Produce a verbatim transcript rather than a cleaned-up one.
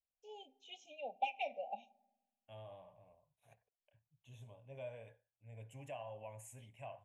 这剧情有 bug。嗯嗯，就是什么那个那个主角往死里跳。